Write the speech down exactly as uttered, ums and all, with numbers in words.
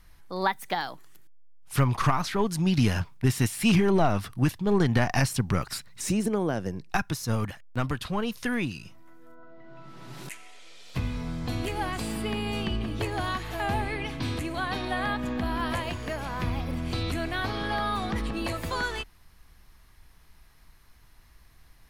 Let's go. From Crossroads Media, this is See Hear Love with Melinda Estabrooks, Season eleven, Episode number twenty-three. You are seen, you are heard, you are loved by God. You're not alone, you're fully...